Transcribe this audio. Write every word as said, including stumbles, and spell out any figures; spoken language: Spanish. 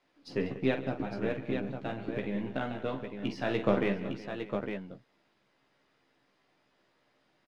Se despierta para ver que lo están experimentando y sale corriendo. Y sale corriendo.